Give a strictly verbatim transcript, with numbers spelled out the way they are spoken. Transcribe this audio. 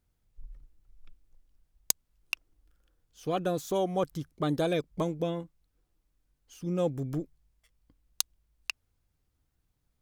So adang so moti kpanjalek kpang-kpang suna bubuk.